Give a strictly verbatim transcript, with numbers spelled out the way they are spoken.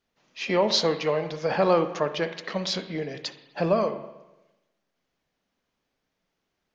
She also joined the Hello Project concert unit, Hello!